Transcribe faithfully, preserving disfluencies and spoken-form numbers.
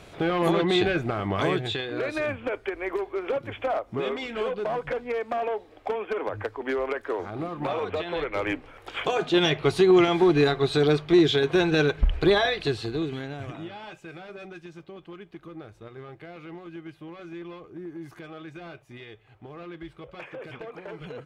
Ne, ono, mi ne znamo. Hoće, ne, ne znate, nego, znate šta, Balkan je malo konzerva, kako bi vam rekao, malo zatvoren, ali... Hoće neko, siguran budi, ako se raspiše tender, prijavit će se da uzme najvan. Ja se nadam da će se to otvoriti kod nas, ali vam kažem, ovdje bi se ulazilo iz kanalizacije, morali bi iskopati katakombe.